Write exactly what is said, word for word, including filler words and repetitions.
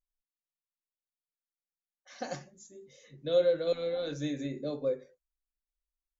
Sí. No, no, no, no, no, sí, sí, no, pues.